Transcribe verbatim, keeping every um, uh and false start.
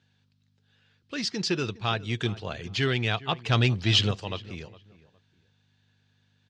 Please consider the part you can play during our upcoming Visionathon appeal.